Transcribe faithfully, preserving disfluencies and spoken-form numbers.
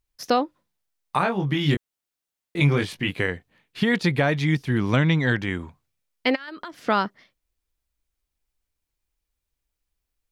sto? I will be your English speaker, here to guide you through learning Urdu. And I'm Afra.